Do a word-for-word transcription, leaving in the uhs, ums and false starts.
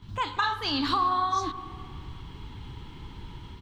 เกล็ดปลาสีทอง